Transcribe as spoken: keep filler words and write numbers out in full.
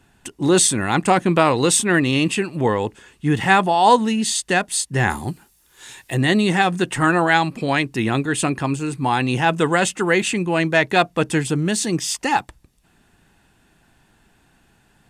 listener, I'm talking about a listener in the ancient world, you'd have all these steps down, and then you have the turnaround point, the younger son comes to his mind, you have the restoration going back up, but there's a missing step.